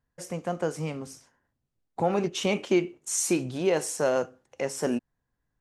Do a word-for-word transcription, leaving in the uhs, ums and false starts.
tem tantas rimas. Como ele tinha que seguir essa, essa linha